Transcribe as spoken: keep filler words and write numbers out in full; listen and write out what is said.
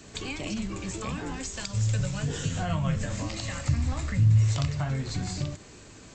Okay. I don't like that bottle. Sometimes it's just